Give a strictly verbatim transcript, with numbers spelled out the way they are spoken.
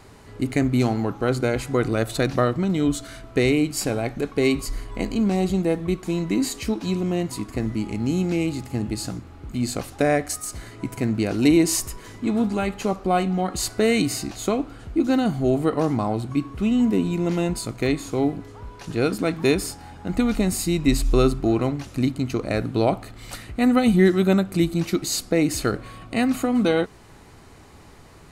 It can be on WordPress dashboard, left sidebar of menus, page, select the page, and imagine that between these two elements, it can be an image, it can be some piece of text, it can be a list. You would like to apply more space, so you're gonna hover or mouse between the elements, okay, so just like this, until we can see this plus button, click into add block, and right here we're gonna click into spacer, and from there